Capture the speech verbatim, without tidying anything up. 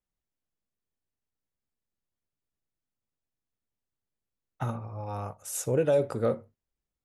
ああ、それらよくが